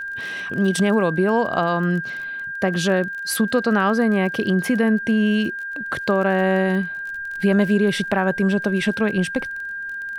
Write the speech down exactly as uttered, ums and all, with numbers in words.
nič neurobil. Um, takže sú toto naozaj nejaké incidenty, ktoré vieme vyriešiť práve tým, že to vyšetruje inšpektor?